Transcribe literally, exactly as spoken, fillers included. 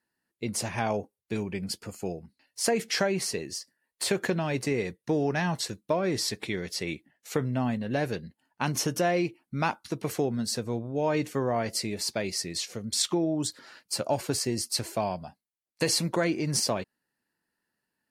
into how buildings perform. Safe Traces took an idea born out of biosecurity from nine eleven and today map the performance of a wide variety of spaces, from schools to offices to pharma. There's some great insight.